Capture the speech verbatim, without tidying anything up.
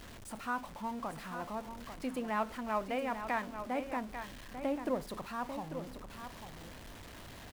สภาพของห้องก่อนค่ะแล้วก็จริงๆแล้วทางเราได้รับการได้การได้ตรวจสุขภาพของ